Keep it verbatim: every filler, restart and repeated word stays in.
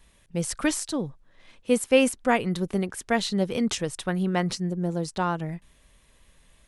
"Miss Cristel." His face brightened with an expression of interest when he mentioned the miller's daughter.